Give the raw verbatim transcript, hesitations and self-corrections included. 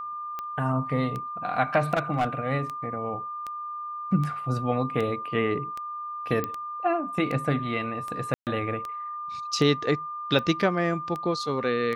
Ah, ok. Acá está como al revés, pero pues supongo que, que, que ah, sí, estoy bien, es- estoy alegre. Sí, eh, platícame un poco sobre